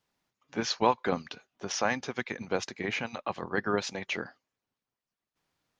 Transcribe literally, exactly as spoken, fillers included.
This welcomed the scientific investigation of a rigorous nature.